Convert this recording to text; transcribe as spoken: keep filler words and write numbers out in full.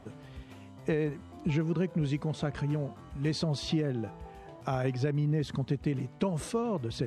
Et je voudrais que nous y consacrions l'essentiel à examiner ce qu'ont été les temps forts de cette